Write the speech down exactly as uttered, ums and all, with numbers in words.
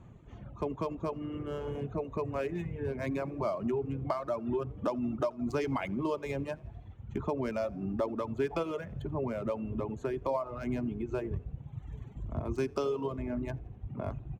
không không không không không ấy, anh em bảo nhôm nhưng bao đồng luôn, đồng đồng dây mảnh luôn anh em nhé, chứ không phải là đồng đồng dây tơ đấy, chứ không phải là đồng đồng dây to đâu. Anh em nhìn cái dây này, à, dây tơ luôn anh em nhé.